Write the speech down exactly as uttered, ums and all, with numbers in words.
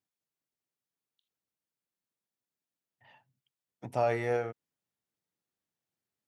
طيب